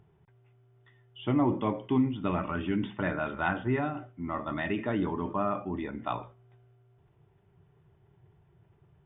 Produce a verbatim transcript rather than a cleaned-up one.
Són autòctons de les regions fredes d'Àsia, Nord-amèrica i Europa oriental.